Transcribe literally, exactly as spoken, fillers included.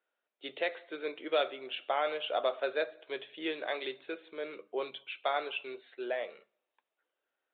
Die Texte sind überwiegend Spanisch, aber versetzt mit vielen Anglizismen und spanischen Slang.